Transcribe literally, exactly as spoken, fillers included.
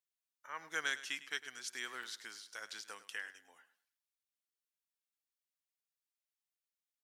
I'm gonna keep picking the Steelers because I just don't care anymore.